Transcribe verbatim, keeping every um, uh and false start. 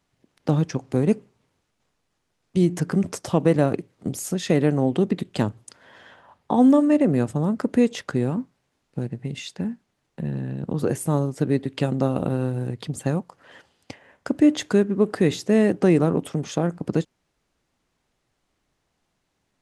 Daha çok böyle bir takım tabelası şeylerin olduğu bir dükkan. Anlam veremiyor falan, kapıya çıkıyor. Böyle bir işte. Ee, o esnada tabii dükkanda e, kimse yok. Kapıya çıkıyor, bir bakıyor işte dayılar oturmuşlar kapıda.